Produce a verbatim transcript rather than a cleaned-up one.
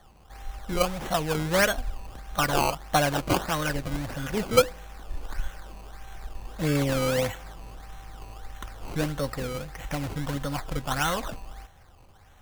y vamos a volver para, para la paja ahora que tenemos el rifle. Eh, siento que, que estamos un poquito más preparados.